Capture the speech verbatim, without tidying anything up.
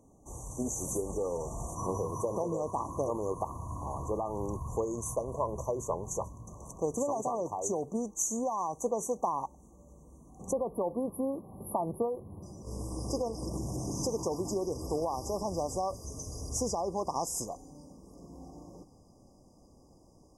第一时间就嘿嘿在、那個、都没有打，对，都没有打啊，就让挥三矿开爽爽。对，这边来到了九 B 七啊，这个是打这个九 B 七反追，这个这个九 B 七有点多啊，这个看起来是要四小一波打死了。